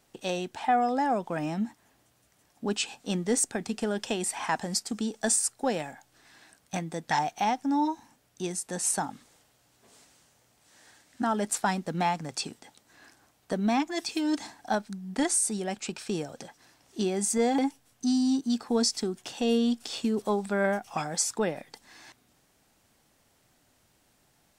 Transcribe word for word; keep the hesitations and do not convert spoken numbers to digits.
a parallelogram, which in this particular case happens to be a square, and the diagonal is the sum. Now let's find the magnitude. The magnitude of this electric field is E equals to K Q over R squared.